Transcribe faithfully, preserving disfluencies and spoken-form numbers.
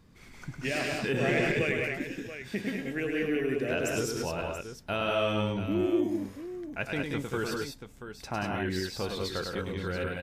Yeah, right. Like, like really, really does. That's this plot. Um, I think, I think the, first, the first time you're supposed to start getting red